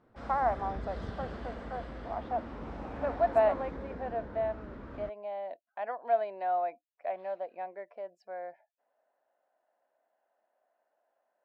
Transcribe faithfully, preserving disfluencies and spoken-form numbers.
car, I'm always like, squirt, squirt, squirt, wash up. But what's but, the likelihood of them getting it? I don't really know. Like, I know that younger kids were